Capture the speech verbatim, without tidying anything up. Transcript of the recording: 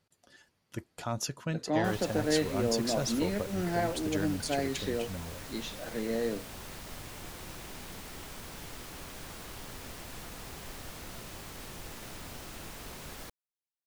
The consequent air attacks were unsuccessful but encouraged the Germans to return to Namur.